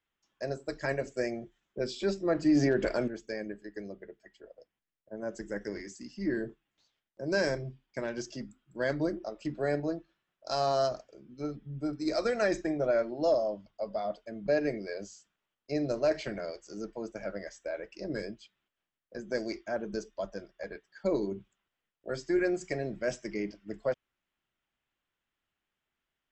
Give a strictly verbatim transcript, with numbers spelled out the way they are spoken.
And it's the kind of thing that's just much easier to understand if you can look at a picture of it. And that's exactly what you see here. And then, can I just keep rambling? I'll keep rambling. Uh, the, the, the other nice thing that I love about embedding this in the lecture notes, as opposed to having a static image, is that we added this button, Edit Code, where students can investigate the question